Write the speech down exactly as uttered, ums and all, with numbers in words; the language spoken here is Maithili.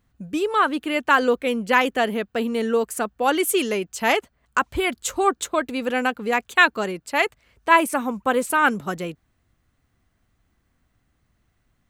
बीमा विक्रेता लोकनि जाहि तरहेँ पहिने लोकसँ पॉलिसी लैत छथि आ फेर छोट छोट विवरणक व्याख्या करैत छथि ताहिसँ हम परेशान भऽ जाइत छी।